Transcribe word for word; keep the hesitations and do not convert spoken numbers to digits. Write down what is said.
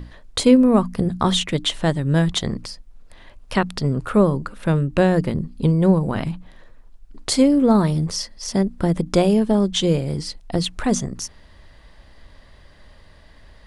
Two Moroccan ostrich feather merchants, Captain Krog from Bergen in Norway, two lions sent by the Dey of Algiers as presents.